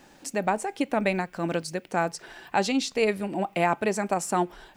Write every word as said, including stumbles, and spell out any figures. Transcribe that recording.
Debates aqui também na Câmara dos Deputados. A gente teve um, é, a apresentação